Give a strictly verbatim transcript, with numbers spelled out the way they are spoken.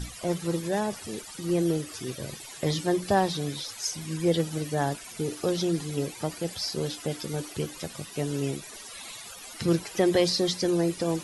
a verdade e a mentira. As vantagens de se viver a verdade, que hoje em dia qualquer pessoa espeta uma peta a qualquer momento, porque também as pessoas também estão